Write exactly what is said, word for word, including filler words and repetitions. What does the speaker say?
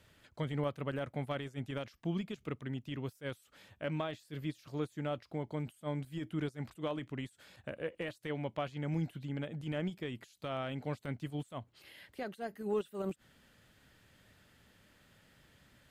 Continua a trabalhar com várias entidades públicas para permitir o acesso a mais serviços relacionados com a condução de viaturas em Portugal e, por isso, esta é uma página muito dinâmica e que está em constante evolução. Tiago, já que hoje falamos